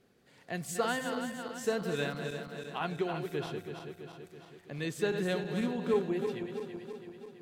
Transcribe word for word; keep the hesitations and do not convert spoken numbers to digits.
And Simon said to them, I'm going fishing. And they said to him, we will go with you.